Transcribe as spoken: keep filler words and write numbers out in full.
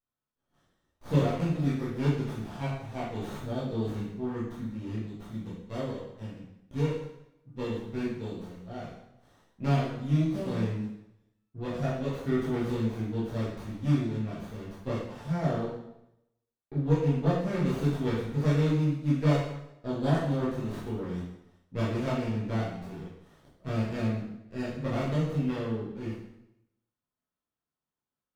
So I think we forget that you have to have those small goals in order to be able to develop and get those big goals in life. Now, you explained what, what spiritual resiliency looks like to you in that sense, but how, what, in what kind of a situation, because I know you, you've got a lot more to the story that we haven't even gotten to. Uh, and, and, but I'd like to know if